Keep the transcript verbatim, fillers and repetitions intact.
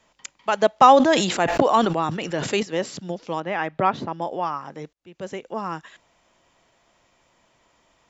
but the powder if I put on !wah! make the face very smooth lor then I brush some more !wah! the people say !wah!